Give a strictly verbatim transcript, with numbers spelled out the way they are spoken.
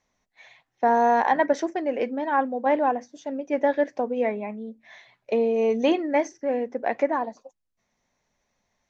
فانا بشوف ان الادمان على الموبايل وعلى السوشيال ميديا ده غير طبيعي يعني. إيه ليه الناس تبقى كده على السوشيال